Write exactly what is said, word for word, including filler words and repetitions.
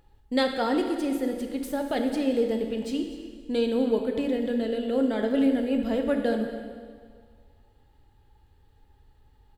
నా కాలికి చేసిన చికిత్స పనిచేయలేదనిపించి నేను ఒకటి రెండు నెలల్లో నడవలేనని భయపడ్డాను.